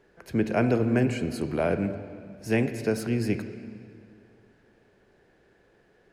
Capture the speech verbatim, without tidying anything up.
mit anderen Menschen zu bleiben, senkt das Risiko